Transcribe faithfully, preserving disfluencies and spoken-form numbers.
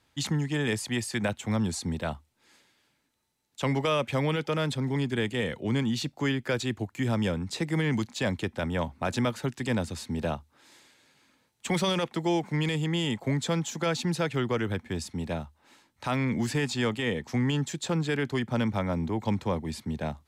이십육 일 에스비에스 낮 종합뉴스입니다. 정부가 병원을 떠난 전공의들에게 오는 이십구 일까지 복귀하면 책임을 묻지 않겠다며 마지막 설득에 나섰습니다. 총선을 앞두고 국민의힘이 공천 추가 심사 결과를 발표했습니다. 당 우세 지역에 국민 추천제를 도입하는 방안도 검토하고 있습니다.